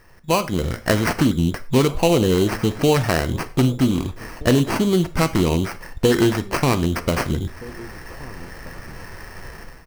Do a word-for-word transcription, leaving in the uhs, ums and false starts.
Wagner, as a student, wrote a Polonaise for four hands in B, and in Schumann's Papillons there is a charming specimen.